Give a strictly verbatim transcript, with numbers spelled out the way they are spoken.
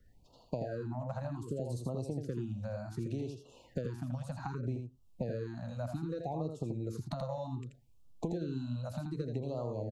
النهارده حاليا اسطوره اسمها نسيم في في الجيش، في المحيط الحربي. الافلام دي اتعملت في الطيران، كل الافلام دي كانت جميله قوي يعني.